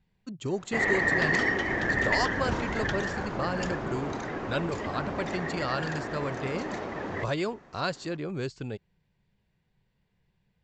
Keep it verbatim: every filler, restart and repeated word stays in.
Joke చేసుకోవచ్చు గానీ, stock మార్కెట్లో పరిస్థితి బాలేనప్పుడు నన్ను ఆట పట్టించి ఆనందిస్తావంటే భయం, ఆశ్చర్యం వేస్తున్నాయి.